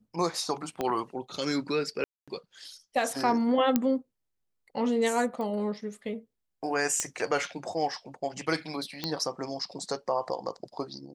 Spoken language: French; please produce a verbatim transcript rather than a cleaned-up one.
Ouais, c'est en plus pour le, pour le cramer ou quoi, c'est pas la peine, quoi. Ça sera C'est- moins bon en général quand je le ferai. Ouais, c'est clair. Bah, je comprends, je comprends. Je dis pas que une mauvaise cuisine, simplement, je constate par rapport à ma propre vie.